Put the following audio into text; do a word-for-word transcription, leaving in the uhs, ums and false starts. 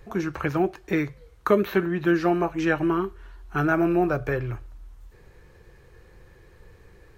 que je présente est, comme celui de Jean-Marc Germain, un amendement d'appel.